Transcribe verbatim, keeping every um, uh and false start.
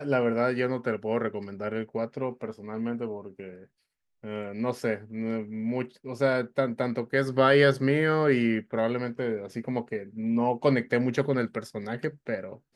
La verdad, yo no te puedo recomendar el cuatro personalmente porque eh, no sé, no- much- o sea, tan, tanto que es bias mío y probablemente así como que no conecté mucho con el personaje, pero